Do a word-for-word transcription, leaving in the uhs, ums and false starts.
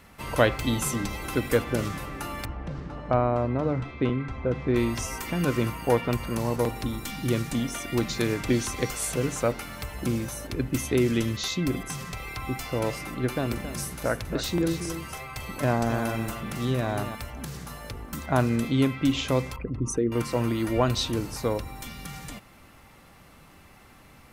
quite easy to get them. Uh, another thing that is kind of important to know about the E M Ps, which uh, this excels at, is disabling shields, because you can stack the shields, and yeah, an E M P shot disables only one shield, so